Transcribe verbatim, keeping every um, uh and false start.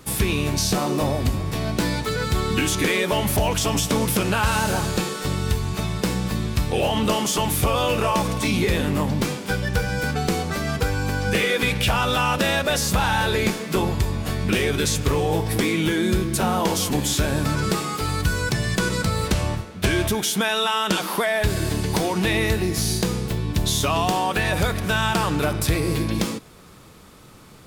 fin salong. Du skrev om folk som stod för nära, om de som föll rakt igenom. Det vi kallade besvärligt då blev det språk vi luta oss mot sen. Du tog smällarna själv, Cornelis, sa det högt när andra teg.